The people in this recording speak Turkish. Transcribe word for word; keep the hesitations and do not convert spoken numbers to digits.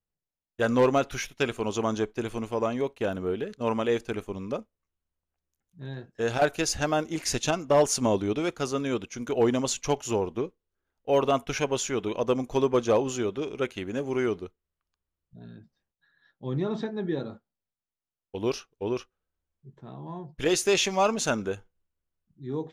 Yani normal tuşlu telefon, o zaman cep telefonu falan yok yani böyle. Normal ev telefonundan. Evet. E, herkes hemen ilk seçen Dalsim'i alıyordu ve kazanıyordu. Çünkü oynaması çok zordu. Oradan tuşa basıyordu. Adamın kolu bacağı uzuyordu. Rakibine vuruyordu. Evet. Oynayalım seninle bir ara. Olur, olur. Tamam. PlayStation var mı sende? Yok.